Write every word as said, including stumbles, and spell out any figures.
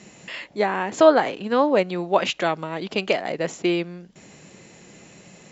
yeah so like you know when you watch drama you can get like the same